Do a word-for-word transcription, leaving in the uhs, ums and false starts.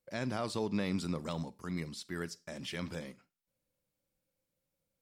and household names in the realm of premium spirits and champagne.